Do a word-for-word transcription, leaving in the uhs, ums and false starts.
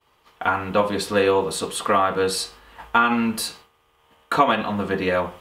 and obviously all the subscribers, and comment on the video.